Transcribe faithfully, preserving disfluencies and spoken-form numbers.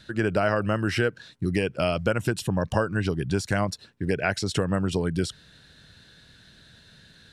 Get a diehard membership. You'll get uh, benefits from our partners. You'll get discounts. You'll get access to our members only discounts.